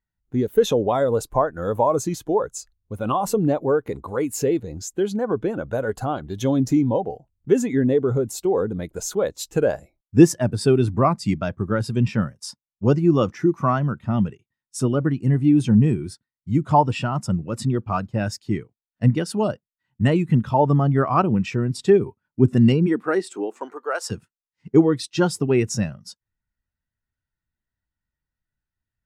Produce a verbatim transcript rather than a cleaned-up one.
the official wireless partner of Odyssey Sports. With an awesome network and great savings, there's never been a better time to join T-Mobile. Visit your neighborhood store to make the switch today. This episode is brought to you by Progressive Insurance. Whether you love true crime or comedy, celebrity interviews or news, you call the shots on what's in your podcast queue. And guess what? Now you can call them on your auto insurance too, with the Name Your Price tool from Progressive. It works just the way it sounds.